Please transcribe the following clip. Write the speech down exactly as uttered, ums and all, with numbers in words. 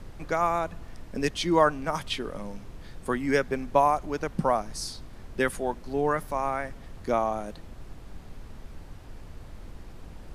God, and that you are not your own, for you have been bought with a price. Therefore glorify God